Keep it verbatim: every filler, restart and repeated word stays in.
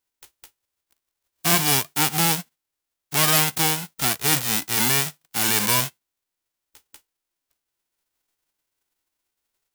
Ọ bụ akpụ kpọrọ nkụ ka eji eme alịbọ.